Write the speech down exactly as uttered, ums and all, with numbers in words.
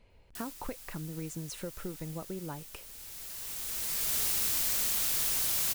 How quick come the reasons for approving what we like.